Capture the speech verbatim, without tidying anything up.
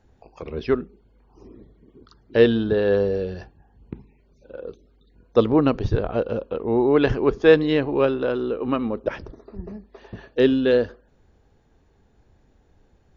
الرجل طلبونا والثانية هو الأمم المتحدة.